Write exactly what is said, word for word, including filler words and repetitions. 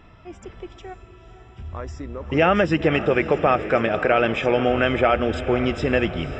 Já mezi těmito vykopávkami a králem Šalomounem žádnou spojnici nevidím.